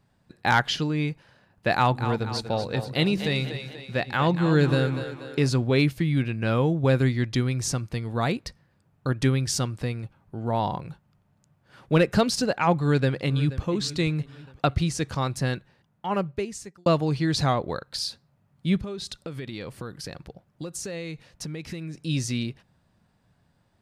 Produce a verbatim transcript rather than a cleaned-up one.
actually the algorithm's fault. If anything, the algorithm is a way for you to know whether you're doing something right or doing something wrong. When it comes to the algorithm and you posting a piece of content, on a basic level, here's how it works. You post a video, for example. Let's say, to make things easy,